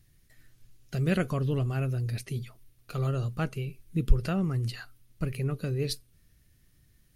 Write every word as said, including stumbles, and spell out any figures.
També recordo la mare d'en Castillo, que a l'hora del pati li portava menjar perquè no quedés